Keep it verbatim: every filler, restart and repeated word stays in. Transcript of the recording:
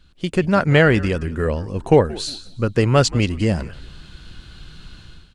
He could not marry the other girl, of course, but they must meet again.